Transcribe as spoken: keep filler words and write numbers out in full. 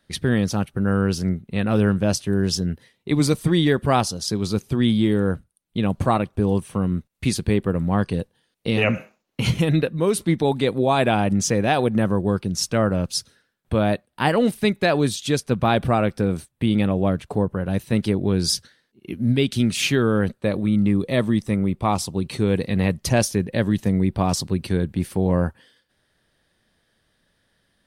experienced entrepreneurs and, and other investors. And it was a three-year process. It was a three-year, you know, product build from piece of paper to market. And, yep. and most people get wide-eyed and say that would never work in startups. But I don't think that was just a byproduct of being in a large corporate. I think it was making sure that we knew everything we possibly could and had tested everything we possibly could before